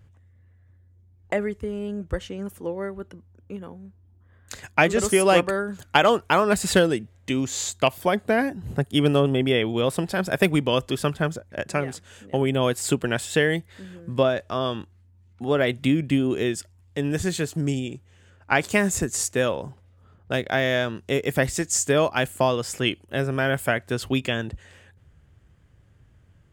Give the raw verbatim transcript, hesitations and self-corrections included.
everything, brushing the floor with the, you know. I just feel scrubber. like I don't I don't necessarily do stuff like that. Like, even though maybe I will sometimes. I think we both do sometimes at times yeah, yeah. when we know it's super necessary. Mm-hmm. But um, what I do do is, and this is just me, I can't sit still. Like, I am, um, if I sit still, I fall asleep. As a matter of fact, this weekend,